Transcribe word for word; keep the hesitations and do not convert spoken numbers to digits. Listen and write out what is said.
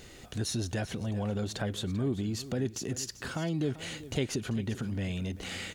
This is definitely one of those types of movies, but it's it's kind of takes it from a different vein. It